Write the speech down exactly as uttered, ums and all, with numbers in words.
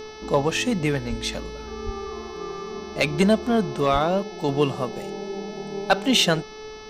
অবশ্যই দেবেন ইনশাআল্লাহ। একদিন আপনার দোয়া কবুল হবে, আপনি শান্তি